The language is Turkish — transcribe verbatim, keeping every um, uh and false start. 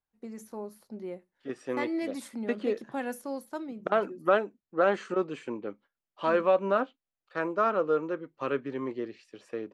birisi olsun diye. Sen ne Kesinlikle. düşünüyorsun? Peki Peki parası olsa mıydı ben diyorsun? ben ben şunu düşündüm. Hı. Hayvanlar kendi aralarında bir para birimi geliştirseydi.